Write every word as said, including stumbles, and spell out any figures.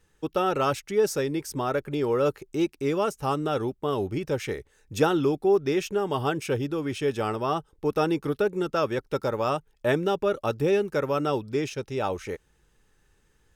જોતાં રાષ્ટ્રીય સૈનિક સ્મારકની ઓળખ એક એવા સ્થાનના રૂપમાં ઊભી થશે જ્યાં લોકો દેશના મહાન શહીદો વિશે જાણવા, પોતાની કૃતજ્ઞતા વ્યક્ત કરવા, એમના પર અધ્યયન કરવાના ઉદ્દેશ્યથી આવશે.